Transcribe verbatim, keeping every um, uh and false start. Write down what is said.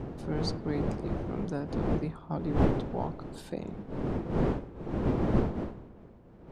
differs greatly from that of the Hollywood Walk of Fame.